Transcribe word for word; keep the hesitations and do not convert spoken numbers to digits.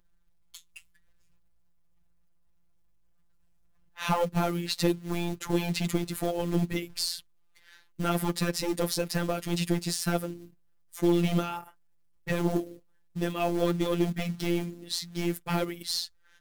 How Paris to win twenty twenty-four Olympics. Now for thirteenth of September twenty twenty-seven, for Lima, Peru, them award the Olympic Games give Paris